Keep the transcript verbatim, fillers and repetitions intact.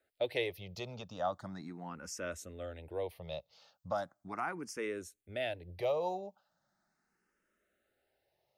okay, if you didn't get the outcome that you want, assess and learn and grow from it. But what I would say is, man, go